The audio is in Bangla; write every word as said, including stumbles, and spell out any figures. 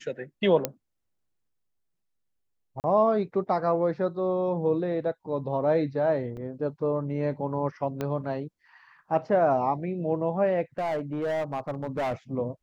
সাথে, কি বলো? হ্যাঁ, একটু টাকা পয়সা তো হলে এটা ক- ধরাই যায়, এটা তো নিয়ে কোনো সন্দেহ নাই। আচ্ছা, আমি মনে হয় একটা আইডিয়া মাথার মধ্যে আসলো।